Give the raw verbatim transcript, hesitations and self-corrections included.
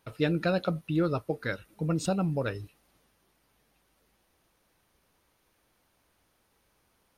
Desafiant cada campió de pòquer, començant amb Borrell.